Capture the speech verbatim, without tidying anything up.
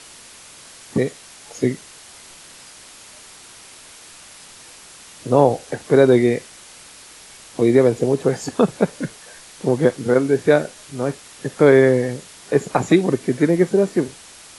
Sí, sí. No, espérate que hoy día pensé mucho eso. Como que Real decía, no, es, esto es, es así porque tiene que ser así.